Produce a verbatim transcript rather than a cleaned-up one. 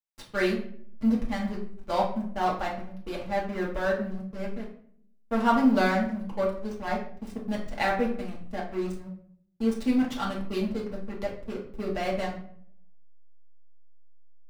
free, independent is often felt by him to be a heavier burden than David. For having learned in the course of his life to submit to everything except reason, he is too much unacquainted with her dictates to obey them.